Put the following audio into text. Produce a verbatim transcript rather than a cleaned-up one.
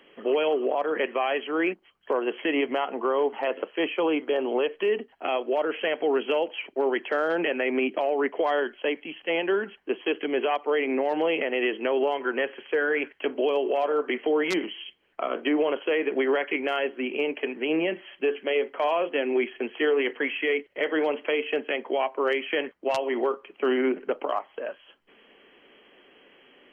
boil water advisory for the city of Mountain Grove has officially been lifted. Uh, water sample results were returned, and they meet all required safety standards. The system is operating normally, and it is no longer necessary to boil water before use. I uh, do want to say that we recognize the inconvenience this may have caused, and we sincerely appreciate everyone's patience and cooperation while we work through the process.